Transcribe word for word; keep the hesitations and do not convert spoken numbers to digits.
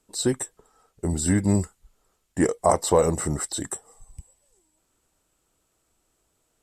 im Süden die A zweiundfünfzig.